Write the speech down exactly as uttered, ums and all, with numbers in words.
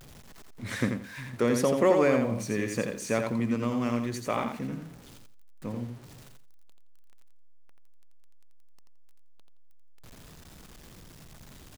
Então isso é um problema, se, se, se a comida não é um destaque, né? Então...